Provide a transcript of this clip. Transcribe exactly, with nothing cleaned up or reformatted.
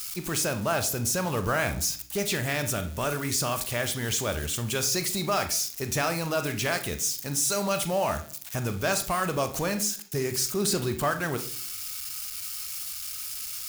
fifty percent less than similar brands. Get your hands on buttery soft cashmere sweaters from just sixty bucks, Italian leather jackets, and so much more. And the best part about Quince, they exclusively partner with